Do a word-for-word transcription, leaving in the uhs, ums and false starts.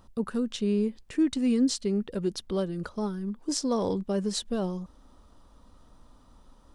Okochi, true to the instinct of its blood and climb, was lulled by the spell.